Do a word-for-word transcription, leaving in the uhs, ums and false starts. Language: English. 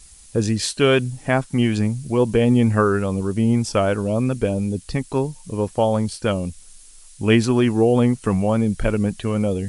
As he stood, half musing, Will Banion heard, on the ravine side around the bend, the tinkle of a falling stone, lazily rolling from one impediment to another.